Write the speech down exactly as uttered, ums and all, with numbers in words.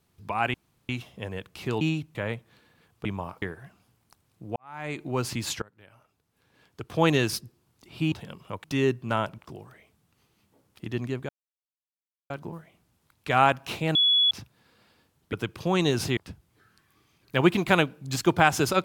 body and it killed him, okay? But he mocked here. Why was he struck down? The point is, he him okay, did not glory. He didn't give God, God glory. God cannot. But the point is here. Now we can kind of just go past this. Okay,